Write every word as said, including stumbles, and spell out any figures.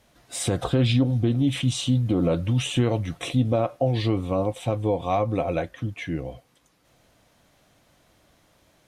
Cette région bénéficie de la douceur du climat angevin favorable à la culture.